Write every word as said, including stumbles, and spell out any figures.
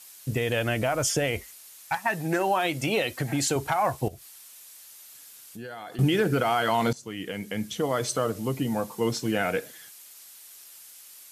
data. And I gotta say, I had no idea it could be so powerful. Yeah, neither did I, honestly, and, until I started looking more closely at it.